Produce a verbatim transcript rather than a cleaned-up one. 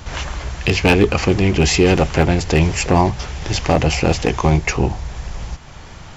It's very affirming to hear the parents staying strong despite the stress they're going through.